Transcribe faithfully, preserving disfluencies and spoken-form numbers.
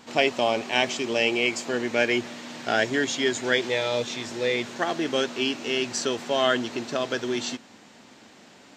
python actually laying eggs for everybody. Uh, here she is right now. She's laid probably about eight eggs so far, and you can tell by the way she